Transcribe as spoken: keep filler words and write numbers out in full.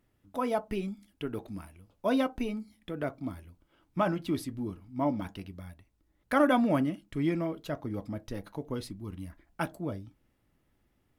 Koya piny to dok malo. Oya piny to dak malo. Mano chiwo sibuor ma omake gi bade. Kano da muonye to yeno chako ywak matek kokwayo sibuor niya, akwayi.